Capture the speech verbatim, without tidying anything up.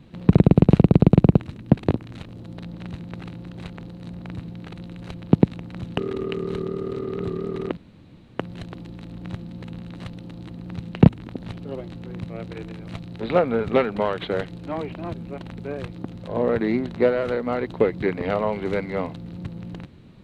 He's Leonard, Leonard Marks there. No, he's not. He's left today. Already. He got out of there mighty quick, didn't he? How long has he been gone?